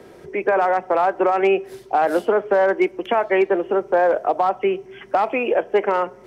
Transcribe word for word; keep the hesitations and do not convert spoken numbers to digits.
speaker आगा Seraj Durrani Nusrat sir की पुछा कई तो नुसरत सर अब्बासी काफ़ी अरसे का